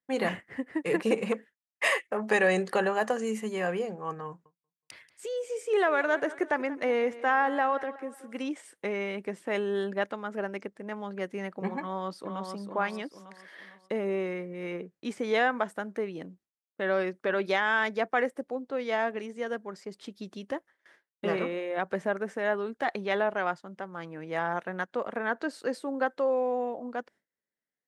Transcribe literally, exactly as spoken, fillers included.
Mira, eh, que pero en con los gatos sí se lleva bien, ¿o no? Sí, sí, sí, la verdad es que también, eh, está la otra que es gris, eh, que es el gato más grande que tenemos, ya tiene como Ujú. unos unos cinco años, eh, y se llevan bastante bien. Pero, eh, pero ya ya para este punto, ya Gris ya de por sí es chiquitita, Claro. eh, a pesar de ser adulta, y ya la rebasó en tamaño. Ya Renato Renato es es un gato un gato